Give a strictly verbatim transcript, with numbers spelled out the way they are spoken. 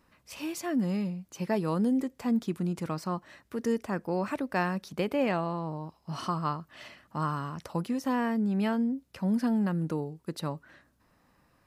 세상을 제가 여는 듯한 기분이 들어서 뿌듯하고 하루가 기대돼요. 와, 와, 덕유산이면 경상남도, 그쵸?